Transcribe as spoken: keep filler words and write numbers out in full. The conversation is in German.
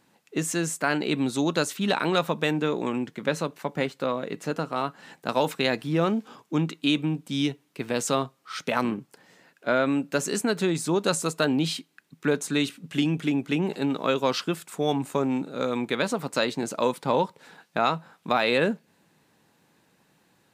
ist es dann eben so, dass viele Anglerverbände und Gewässerverpächter et cetera darauf reagieren und eben die Gewässer sperren. Ähm, das ist natürlich so, dass das dann nicht plötzlich bling, bling, bling in eurer Schriftform von ähm, Gewässerverzeichnis auftaucht, ja, weil